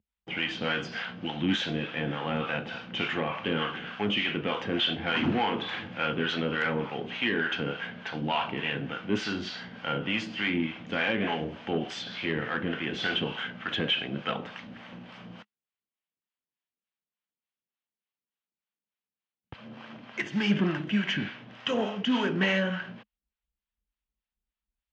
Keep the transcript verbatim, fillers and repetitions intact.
Three sides will loosen it and allow that to, to drop down. Once you get the belt tensioned how you want, uh, there's another Allen bolt here to, to lock it in. But this is, uh, these three diagonal bolts here are going to be essential for tensioning the belt. It's me from the future. Don't do it, man.